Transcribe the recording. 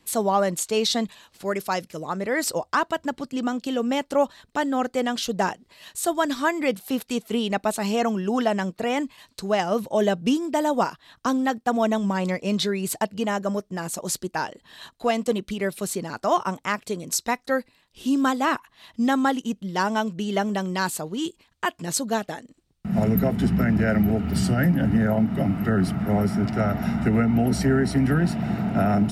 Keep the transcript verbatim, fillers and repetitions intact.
Sa Wallen Station, forty-five kilometers o forty-five kilometro panorte ng syudad. Sa one hundred fifty-three na pasaherong lula ng tren, twelve o labing dalawa ang nagtamo ng minor injuries at ginagamot na sa ospital. Kwento ni Peter Fusinato, ang acting inspector, himala na maliit lang ang bilang ng nasawi at nasugatan. Oh, look, I've just been down and walked the scene, and yeah, I'm, I'm very surprised that uh, there weren't more serious injuries. Um,